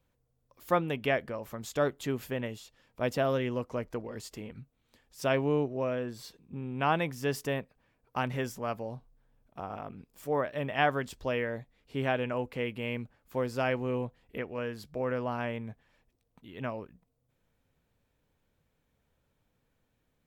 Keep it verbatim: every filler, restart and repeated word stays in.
from the get-go, from start to finish, Vitality looked like the worst team. ZywOo was non-existent on his level. Um, for an average player, he had an okay game. For ZywOo, it was borderline, you know,